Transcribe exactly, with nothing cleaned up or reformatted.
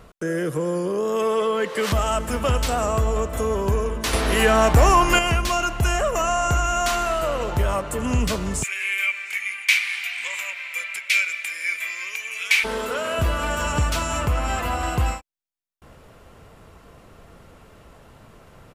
हो एक बात बताओ तो, यादों में मरते हो क्या तुम हमसे अब भी मोहब्बत करते हो?